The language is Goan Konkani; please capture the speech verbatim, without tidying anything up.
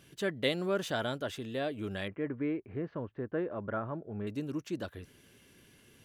तिच्या डेन्व्हर शारांत आशिल्ल्या युनायटेड वे हे संस्थेंतय अब्राहम उमेदीन रूची दाखयता.